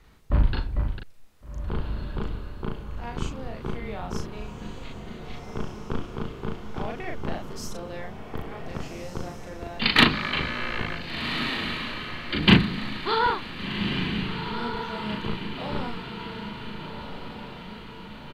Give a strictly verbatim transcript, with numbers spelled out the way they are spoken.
Actually, out of curiosity, I wonder if Beth is still there. I don't think she is after that. Oh.